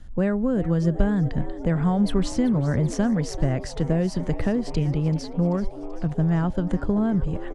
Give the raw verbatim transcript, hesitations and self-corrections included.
Where wood was abundant, their homes were similar in some respects to those of the coast Indians north of the mouth of the Columbia.